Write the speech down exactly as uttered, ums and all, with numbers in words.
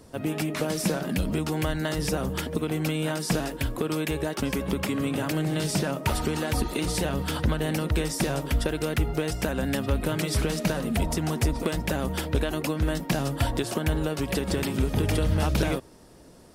A biggie buzzer, no big woman nice out. Look at me outside. Go the way they got me, fit to give me, I'm in this out. Australia to Asia, mother no guess out. Try to got the best style, I never got me stressed out. The meeting will take went out, but I don't go mental. Just wanna love you, judge, you to jump out.